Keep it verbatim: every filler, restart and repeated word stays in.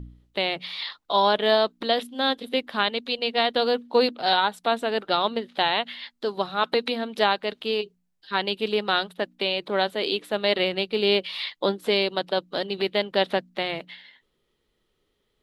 हैं। और प्लस ना जैसे खाने पीने का है, तो अगर कोई अ, आसपास अगर गांव मिलता है तो वहां पे भी हम जा करके खाने के लिए मांग सकते हैं, थोड़ा सा एक समय रहने के लिए उनसे मतलब निवेदन कर सकते हैं।